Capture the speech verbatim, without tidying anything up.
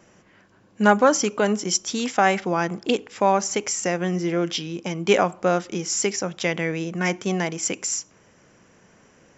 Number Sequence is T five one eight four six seven zero G and date of birth is sixth of January nineteen ninety six